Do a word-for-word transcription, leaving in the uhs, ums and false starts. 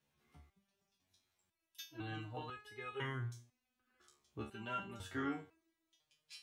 and then hold it together with the nut and the screw.